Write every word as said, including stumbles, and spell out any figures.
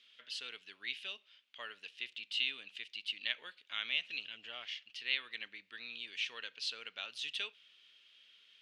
Episode of The Refill, part of the fifty-two and fifty-two Network. I'm Anthony. And I'm Josh. And today we're going to be bringing you a short episode about Zootopia.